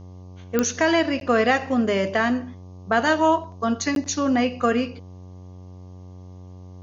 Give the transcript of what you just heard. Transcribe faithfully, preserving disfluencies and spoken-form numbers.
Euskal Herriko erakundeetan badago kontsentsu nahikorik